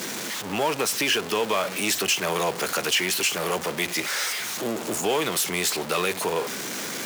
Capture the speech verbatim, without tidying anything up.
Možda stiže doba istočne Europe, kada će istočna Europa biti u, u vojnom smislu daleko